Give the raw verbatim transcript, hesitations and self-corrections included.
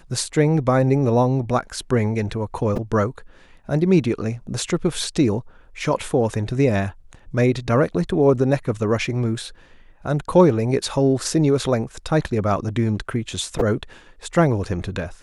The string binding the long black spring into a coil broke, and immediately the strip of steel shot forth into the air, made directly toward the neck of the rushing moose, and coiling its whole sinuous length tightly about the doomed creature's throat, strangled him to death.